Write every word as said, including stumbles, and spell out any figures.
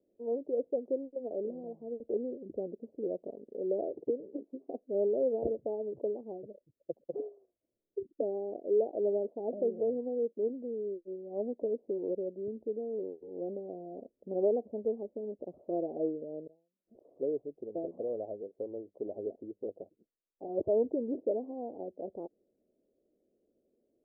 مامتي اصلا كل ما اقول لها على حاجه تقولي انت ما عندكيش لياقه، اللي هو فين؟ انا والله بعرف اعمل كل حاجه. فلا انا مش عارفه ازاي ايوه. هما الاتنين بيعوموا كويس ورياضيين كده و- وانا ما انا بقول لك عشان كده حاسه إني متاخره قوي يعني. لا يا ستي، لا ف... متأخرة ولا حاجة، إن شاء الله كل حاجة بتيجي في وقتها. آه، فممكن دي بصراحه أت- اتعب